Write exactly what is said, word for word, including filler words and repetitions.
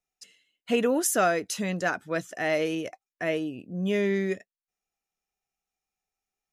He'd also turned up with a a new